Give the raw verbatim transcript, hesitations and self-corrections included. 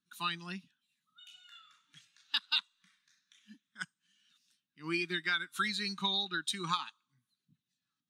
finally. We either got it freezing cold or too hot.